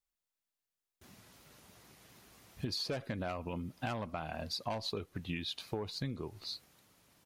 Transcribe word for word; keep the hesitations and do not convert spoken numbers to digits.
His second album, "Alibis", also produced four singles.